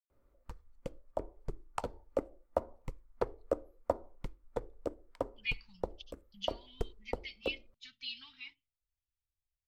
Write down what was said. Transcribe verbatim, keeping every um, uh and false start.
देखो, जो ये, ये जो तीनों है,